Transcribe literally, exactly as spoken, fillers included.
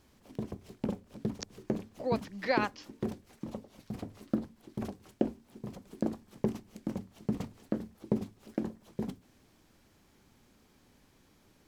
Кот, гад!